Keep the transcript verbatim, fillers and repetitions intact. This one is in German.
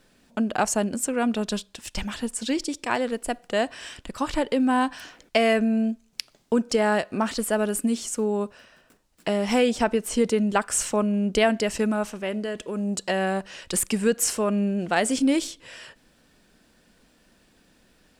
Und auf seinem Instagram, der, der, der macht halt so richtig geile Rezepte. Der kocht halt immer ähm, und der macht jetzt aber das nicht so, äh, hey, ich habe jetzt hier den Lachs von der und der Firma verwendet und äh, das Gewürz von weiß ich nicht.